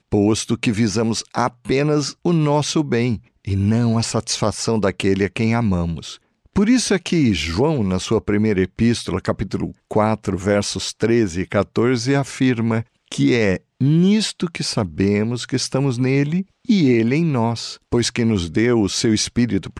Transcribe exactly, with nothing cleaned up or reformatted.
posto que visamos apenas o nosso bem e não a satisfação daquele a quem amamos. Por isso é que João, na sua primeira epístola, capítulo quatro, versos treze e quatorze, afirma que é nisto que sabemos que estamos nele e ele em nós, pois que nos deu o seu Espírito